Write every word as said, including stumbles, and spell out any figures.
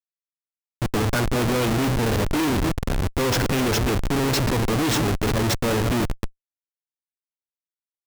Por lo tanto, yo invito a ti, todos aquellos que tienen ese compromiso que vamos a decir,